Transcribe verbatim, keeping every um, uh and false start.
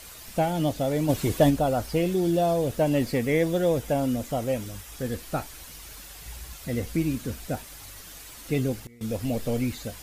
Está, no sabemos si está en cada célula o está en el cerebro, está, no sabemos, pero está. El espíritu está, que es lo que los motoriza.